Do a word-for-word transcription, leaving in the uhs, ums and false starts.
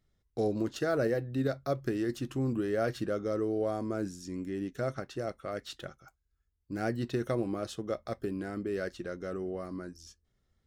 Omukyala yaddira apo ey'ekitundu eya kiragala ow'amazzi ng'eriko akati aka kitaka n'agiteeka mu maaso ga apo ennamba eya kiragala ow'amazzi.